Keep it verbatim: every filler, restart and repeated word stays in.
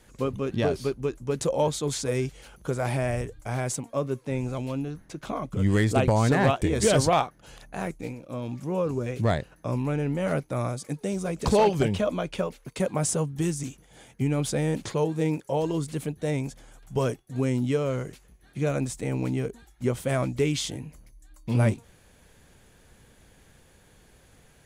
But but, yes. but but but but to also say, because I had I had some other things I wanted to conquer. You raised like the bar in acting. Yeah, yes. Ciroc, acting, um, Broadway, right, um, running marathons and things like that. Clothing. So I, I kept my kept kept myself busy. You know what I'm saying? Clothing, all those different things. But when you're, you gotta understand when your your foundation, mm-hmm. like.